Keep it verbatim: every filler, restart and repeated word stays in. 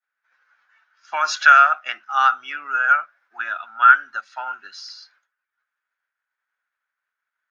Foster and R. Meurer were among the founders.